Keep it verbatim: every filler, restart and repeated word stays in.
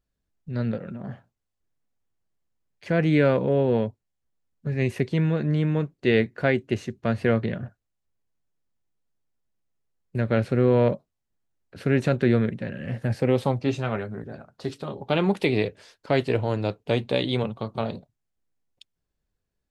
なんだろうな。キャリアを、別に責任持って書いて出版してるわけじゃん。だからそれを、それでちゃんと読むみたいなね。だからそれを尊敬しながら読むみたいな。適当、お金目的で書いてる本だと大体いいもの書かない。